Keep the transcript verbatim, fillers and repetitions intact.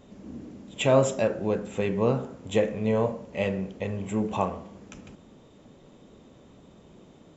Charles Edward Faber, Jack Neo and Andrew Phang